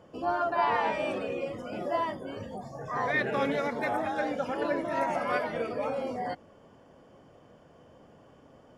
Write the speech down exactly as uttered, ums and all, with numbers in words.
mobile